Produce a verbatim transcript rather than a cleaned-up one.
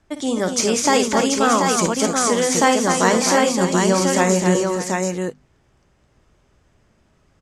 付近の小さいポリマーを接着する際の媒介に利用される。